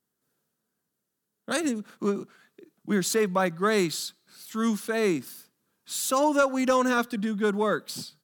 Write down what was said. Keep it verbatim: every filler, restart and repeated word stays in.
Right? We are saved by grace through faith so that we don't have to do good works.